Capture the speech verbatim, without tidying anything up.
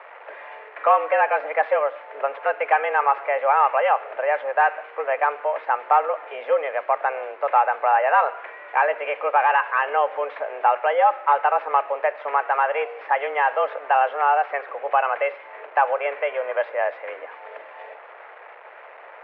Com queda la classificació? Doncs pràcticament amb els que jugaran al playoff. Real Sociedad, Club de Campo, San Pablo i Júnior, que porten tota la temporada allà dalt. Atlètic i Club Egara a nou punts del playoff. El Terrassa amb el puntet sumat a Madrid s'allunya a dos de la zona de descens que ocupa ara mateix Taburiente i Universitat de Sevilla.